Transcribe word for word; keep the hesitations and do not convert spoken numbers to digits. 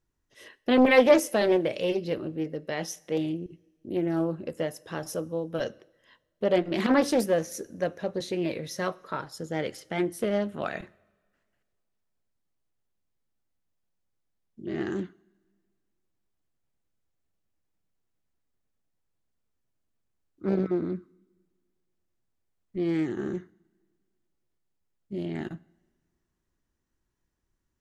I mean, I guess finding the agent would be the best thing, you know, if that's possible, but but I mean, how much does this the publishing it yourself cost? Is that expensive or yeah. Mm-hmm. Yeah. Yeah.